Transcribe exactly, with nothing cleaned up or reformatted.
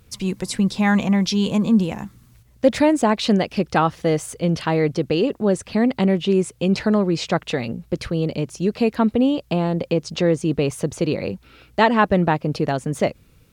dispute between Cairn Energy and India. The transaction that kicked off this entire debate was Cairn Energy's internal restructuring between its U K company and its Jersey-based subsidiary. That happened back in two thousand six.